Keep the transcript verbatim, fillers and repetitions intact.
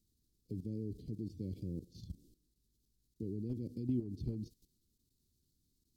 a veil covers their hearts. But whenever anyone turns